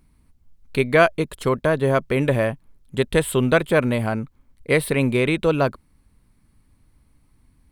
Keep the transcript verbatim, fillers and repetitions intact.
ਕਿੱਗਾ ਇੱਕ ਛੋਟਾ ਜਿਹਾ ਪਿੰਡ ਹੈ ਜਿੱਥੇ ਸੁੰਦਰ ਝਰਨੇ ਹਨ, ਇਹ ਸ੍ਰਿੰਗੇਰੀ ਤੋਂ ਲਗ